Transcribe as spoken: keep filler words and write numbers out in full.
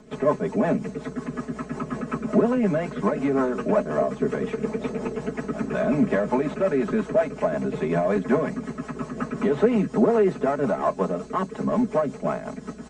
Catastrophic winds. Willie makes regular weather observations, and then carefully studies his flight plan to see how he's doing. You see, Willie started out with an optimum flight plan.